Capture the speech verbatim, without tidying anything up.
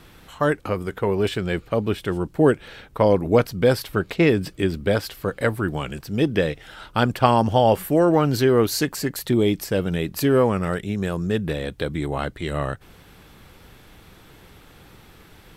part of the coalition, they've published a report called What's Best for Kids is Best for Everyone. It's midday. I'm Tom Hall, four one zero, six six two, eight seven eight zero, and our email midday at W I P R.